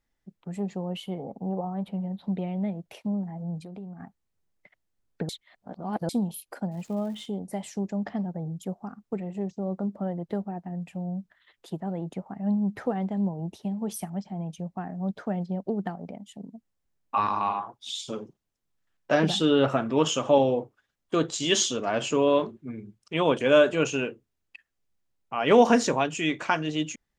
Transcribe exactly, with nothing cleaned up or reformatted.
不是说是你完完全全从别人那里听来你就立马呃的话，是你可能说是在书中看到的一句话，或者是说跟朋友的对话当中提到的一句话，然后你突然在某一天会想起来那句话，然后突然间悟到一点什么啊，是。但是很多时候，就即使来说，嗯，因为我觉得就是啊，因为我很喜欢去看这些剧，